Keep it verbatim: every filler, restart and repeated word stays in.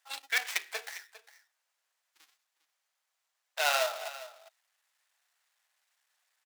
Üç çıktık. Ee,